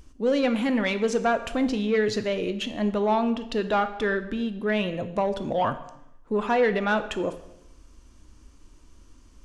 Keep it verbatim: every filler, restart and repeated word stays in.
William Henry was about twenty years of age and belonged to Doctor B. Grain of Baltimore, who hired him out to a